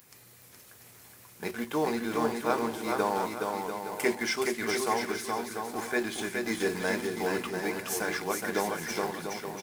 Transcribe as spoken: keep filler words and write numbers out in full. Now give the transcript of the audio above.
Mais plutôt on est devant une femme qui est dans quelque chose qui ressemble au fait de se vider d'elle-même pour retrouver sa joie que dans le genre.